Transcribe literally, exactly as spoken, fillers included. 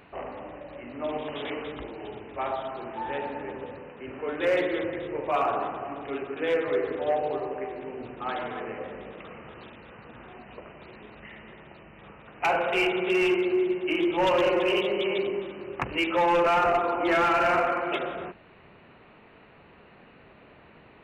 Il nostro vescovo, Vasco Giuseppe, il collegio episcopale, tutto il clero e il popolo che tu hai eletto. Assisti i tuoi figli, Nicola, Chiara,